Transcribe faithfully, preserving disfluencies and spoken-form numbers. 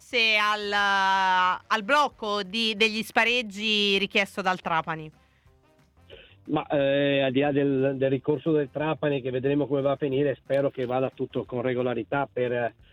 grazie al, al blocco di, degli spareggi richiesto dal Trapani. Ma eh, al di là del, del ricorso del Trapani, che vedremo come va a finire, spero che vada tutto con regolarità per